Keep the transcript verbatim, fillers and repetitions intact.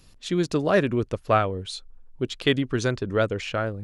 She was delighted with the flowers, which Kitty presented rather shyly.